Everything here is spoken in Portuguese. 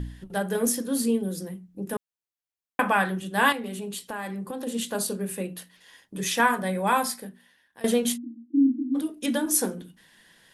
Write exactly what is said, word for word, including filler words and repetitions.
da dança e dos hinos, né? Então, no trabalho de Daime, a gente está, enquanto a gente está sob o efeito do chá, da ayahuasca, a gente está e dançando.